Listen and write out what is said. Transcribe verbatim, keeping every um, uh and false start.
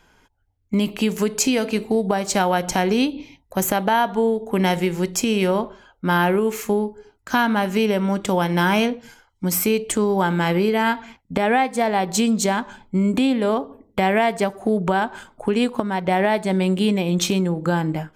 Ni kivutio kikubwa cha watalii kwa sababu kuna vivutio maarufu kama vile mto wa Nile, msitu wa Marira. Daraja la Jinja ndilo daraja kubwa kuliko madaraja mengine nchini Uganda.